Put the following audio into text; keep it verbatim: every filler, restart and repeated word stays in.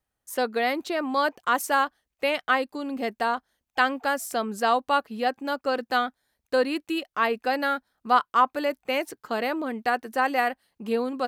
सगळ्यांचें मत आसा तें आयकून घेता, तांकां समजावपाक यत्न करतां, तरी तीं आयकना वा आपलें तेंच खरें म्हणटात जाल्यार घेवन बसतात.